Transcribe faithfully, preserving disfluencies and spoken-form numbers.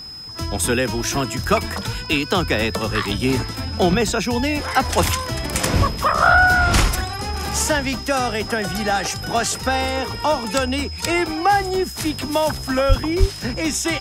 On se lève au chant du coq et tant qu'à être réveillé, on met sa journée à profit. Saint-Victor est un village prospère, ordonné et magnifiquement fleuri. Et c'est